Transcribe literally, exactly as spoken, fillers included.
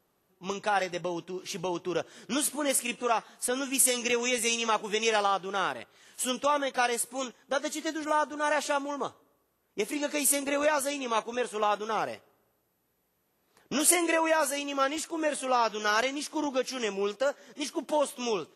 mâncare de băutu- și băutură. Nu spune Scriptura să nu vi se îngreuieze inima cu venirea la adunare. Sunt oameni care spun, dar de ce te duci la adunare așa mult, mă? E frică că îi se îngreuiază inima cu mersul la adunare. Nu se îngreuiază inima nici cu mersul la adunare, nici cu rugăciune multă, nici cu post mult.